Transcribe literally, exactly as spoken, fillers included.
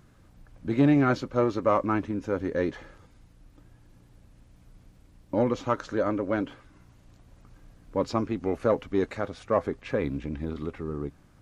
Beginning, I suppose, about nineteen thirty-eight, Aldous Huxley underwent what some people felt to be a catastrophic change in his literary